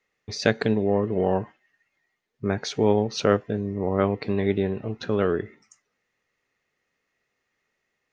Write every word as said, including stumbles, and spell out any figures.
During the Second World War, Maxwell served in the Royal Canadian Artillery.